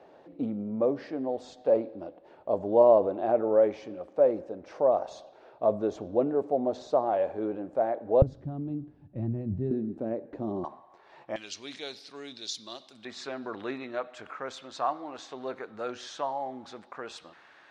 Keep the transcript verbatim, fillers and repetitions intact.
emotional statement of love and adoration, of faith and trust of this wonderful Messiah who in fact was coming and it did in fact come. And as we go through this month of December leading up to Christmas, I want us to look at those songs of Christmas